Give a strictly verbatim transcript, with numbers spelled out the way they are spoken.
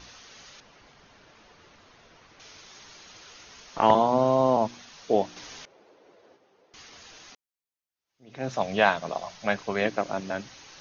อ๋อโอ้มีแค่สองอย่างเหรอไมโครเวฟกับอันนั้น